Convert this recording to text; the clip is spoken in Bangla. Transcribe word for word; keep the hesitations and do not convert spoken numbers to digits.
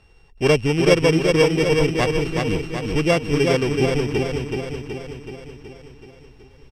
ওরা জমিদার বাড়ির রঙ্গপথের পাথর সামনে সোজা চলে গেল গোপন কক্ষে।